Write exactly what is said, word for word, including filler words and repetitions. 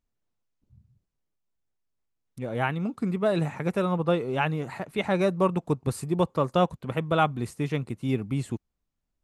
يعني ممكن دي بقى الحاجات اللي انا بضيع، يعني ح- في حاجات برضو كنت، بس دي بطلتها، كنت بحب العب بلاي ستيشن كتير، بيس